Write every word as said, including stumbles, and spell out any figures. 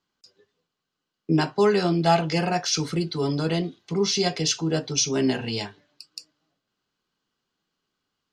Napoleondar Gerrak sufritu ondoren, Prusiak eskuratu zuen herria.